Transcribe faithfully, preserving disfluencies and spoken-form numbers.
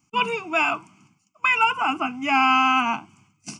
ก็ถึงแบบไม่รักษาสัญญา